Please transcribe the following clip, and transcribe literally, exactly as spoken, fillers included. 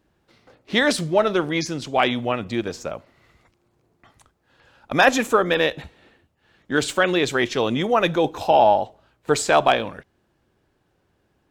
Here's one of the reasons why you want to do this, though. Imagine for a minute you're as friendly as Rachel and you want to go call for sale by owner.